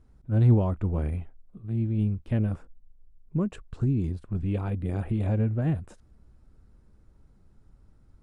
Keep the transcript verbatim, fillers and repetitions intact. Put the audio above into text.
Then he walked away, leaving Kenneth much pleased with the idea he had advanced.